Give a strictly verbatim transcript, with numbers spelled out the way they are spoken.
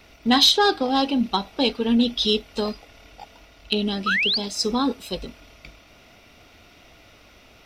ނަޝްވާ ގޮވައިގެން ބައްޕަ އެކުރަނީ ކީއްތޯ؟ އޭނާގެ ހިތުގައި ސުވާލު އުފެދުން